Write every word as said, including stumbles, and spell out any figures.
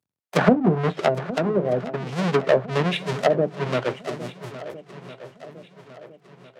Der Handel muss ein Anreiz im Hinblick auf Menschen- und Arbeitnehmerrechte sein.